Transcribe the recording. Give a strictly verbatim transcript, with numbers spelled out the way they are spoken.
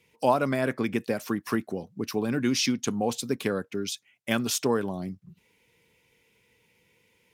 automatically get that free prequel, which will introduce you to most of the characters and the storyline.